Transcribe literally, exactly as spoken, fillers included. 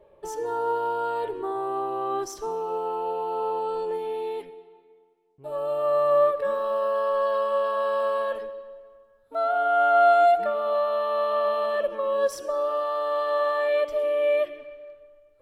Lord most holy, O God, O God most mighty.